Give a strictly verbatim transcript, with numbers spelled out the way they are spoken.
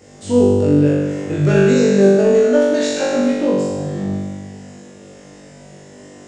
سوق البرلين